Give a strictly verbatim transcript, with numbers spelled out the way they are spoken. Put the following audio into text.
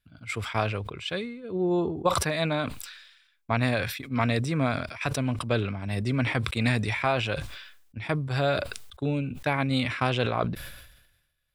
نشوف حاجة وكل شيء. ووقتها أنا معناها في معناها ديما حتى من قبل معناها ديما نحب كي نهدي حاجة نحبها تكون تعني حاجة للعبد.